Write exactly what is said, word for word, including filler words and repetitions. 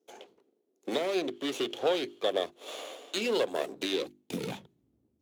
Näin pysyt hoikkana ilman dieettejä.